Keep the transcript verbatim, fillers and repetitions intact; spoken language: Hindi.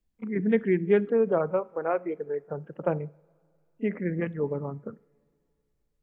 इसने क्रिस गेल से ज्यादा बना दिया था मेरे ख्याल से, पता नहीं। ये क्रिस गेल ही होगा आंसर।